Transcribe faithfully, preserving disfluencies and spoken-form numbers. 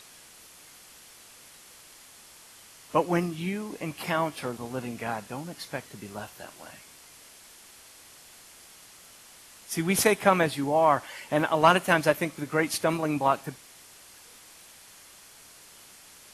But when you encounter the living God, don't expect to be left that way. See, we say come as you are, and a lot of times I think the great stumbling block to